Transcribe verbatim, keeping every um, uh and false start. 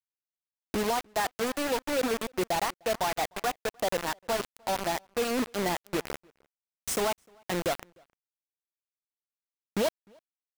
You like that movie? Well, who introduced you to that actor or that director said in that place, on that scene, in that theater? Select and go. Yep.